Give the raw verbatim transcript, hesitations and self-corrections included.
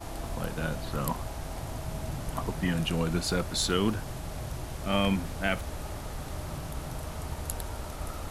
like that. So I hope you enjoy this episode. Um, after